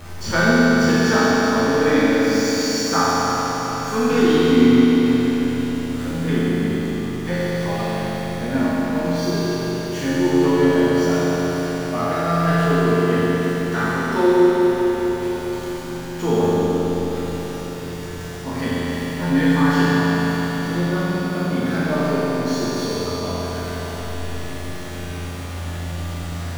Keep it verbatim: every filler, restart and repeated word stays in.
呈成像常规上分配盈余，分配盈余，哎，好了，有没有公式全部都用 F 三，把刚刚再做一遍，打勾做完 ，OK， 那你会发现哦，就是当当你看到这个公式的时候，